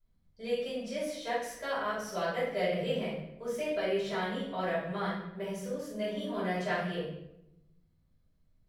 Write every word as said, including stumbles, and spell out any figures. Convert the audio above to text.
लेकिन जिस शख्स का आप स्वागत कर रहे हैं, उसे परेशानी और अपमान महसूस नहीं होना चाहिए।